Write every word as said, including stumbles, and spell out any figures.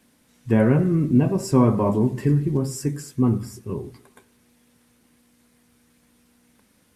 Darren never saw a bottle till he was six months old.